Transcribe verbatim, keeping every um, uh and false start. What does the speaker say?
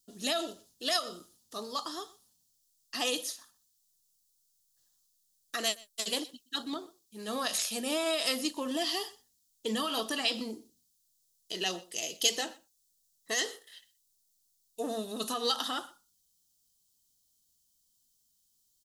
لو لو طلقها هيدفع. انا جالي صدمه ان هو الخناقه دي كلها ان هو لو طلع ابن، لو ك- كده، ها، وطلقها